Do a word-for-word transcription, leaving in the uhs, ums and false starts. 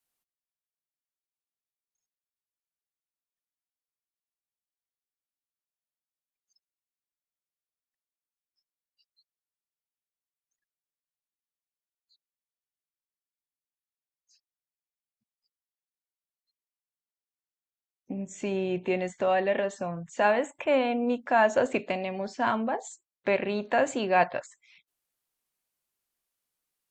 Mm, Sí, tienes toda la razón. Sabes que en mi casa sí tenemos ambas, perritas y gatas.